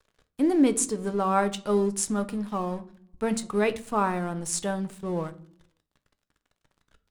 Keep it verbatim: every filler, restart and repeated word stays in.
In the midst of the large, old, smoking hall burnt a great fire on the stone floor.